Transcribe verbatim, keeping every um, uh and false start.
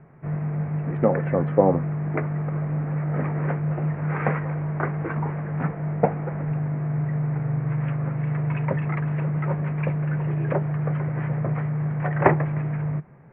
It's not a transformer.